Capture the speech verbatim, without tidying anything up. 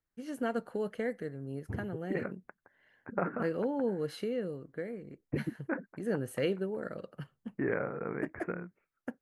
He's just not a cool character to me. It's kind of Yeah. lame. Like, oh, a shield, great. He's gonna save the world. Yeah, that makes sense.